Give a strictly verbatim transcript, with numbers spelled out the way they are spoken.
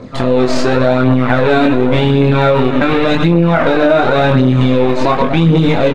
والسلام على نبينا محمد وعلى آله وصحبه أجمعين.